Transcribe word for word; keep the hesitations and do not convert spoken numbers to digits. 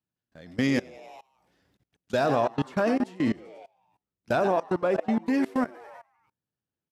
Amen. That ought to change you. That ought to make you different.